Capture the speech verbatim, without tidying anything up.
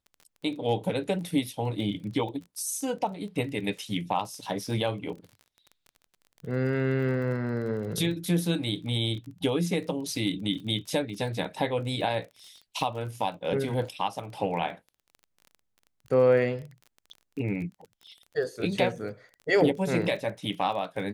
因我可能更推崇以有适当一点点的体罚是还是要有的。就嗯就是你你有一些东西，你你像你这样讲太过溺爱，他们反而就会嗯，爬上头来。对，嗯，确实应该确实，因为我也不是应该嗯讲体罚吧，可能